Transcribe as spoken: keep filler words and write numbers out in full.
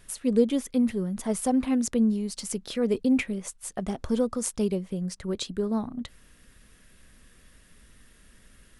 Religious influence has sometimes been used to secure the interests of that political state of things to which he belonged.